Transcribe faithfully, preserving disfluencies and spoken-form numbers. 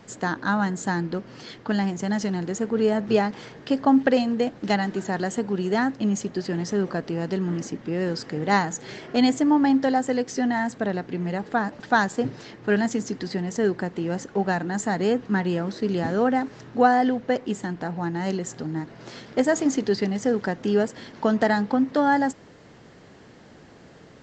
está avanzando con la Agencia Nacional de Seguridad Vial, que comprende garantizar la seguridad en instituciones educativas del municipio de Dos Quebradas. En este momento, las seleccionadas para la primera fa- fase fueron las instituciones educativas Hogar Nazaret, María Auxiliadora, Guadalupe y Santa Juana del Estonar. Esas instituciones educativas contarán con todas las